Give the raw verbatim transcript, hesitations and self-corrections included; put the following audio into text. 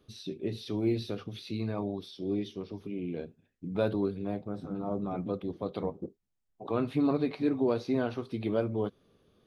الس- السويس، أشوف سينا والسويس، وأشوف ال- البدو هناك مثلا، أقعد مع البدو فترة. وكمان في مناطق كتير جوا سينا، أنا شفت جبال جوا